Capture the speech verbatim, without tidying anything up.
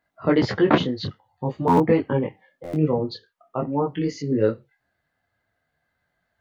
Her descriptions of mountain and neurons are markedly similar.